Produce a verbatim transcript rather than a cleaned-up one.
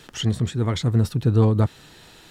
przeniosłem się do Warszawy na studia do, do